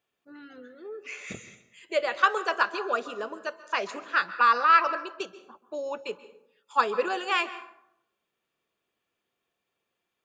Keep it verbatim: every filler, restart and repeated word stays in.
อื้อฮือ เดี๋ยว ๆ ถ้ามึงจะจัดที่หัวหิน แล้วมึงจะใส่ชุดหางปลาลาก แล้วมันไม่ติด ปูติดหอยไปด้วยหรือไง?